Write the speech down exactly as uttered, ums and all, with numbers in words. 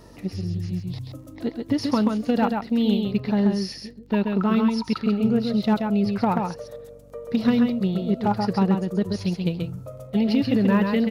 This one stood out to me because the lines between English and Japanese cross. Behind me, it talks about its lip syncing. And if you could imagine